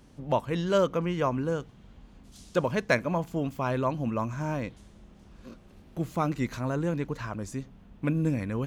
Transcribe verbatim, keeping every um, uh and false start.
บอกให้เลิกก็ไม่ยอมเลิกจะบอกให้แต่งก็มาฟูมไฟร้องห่มร้องไห้กูฟังกี่ครั้งแล้วเรื่องนี้กูถามหน่อยสิมันเหนื่อยนะเว้ย